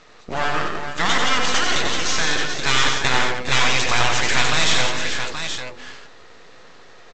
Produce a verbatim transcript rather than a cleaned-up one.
were very, very clear. He said that, you know, you know, I use my own free translation, free translation.